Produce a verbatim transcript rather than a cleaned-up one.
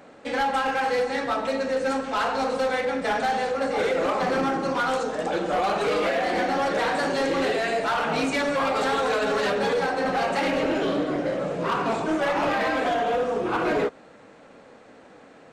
ఇక్కడ పార్క్ చేస్తే పబ్లిక్ చేసిన పార్క్ లో కూర్చోబెట్టడం జెండా లేకుండా మనకు ఛాన్సెస్ లేకుండా డీసీఎం